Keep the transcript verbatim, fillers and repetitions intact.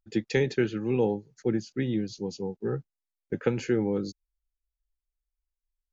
The dictator's rule of forty-three years was over. The country was